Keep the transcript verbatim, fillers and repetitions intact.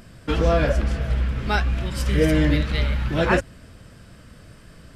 Glasses. My, well, Steve's told me today. Like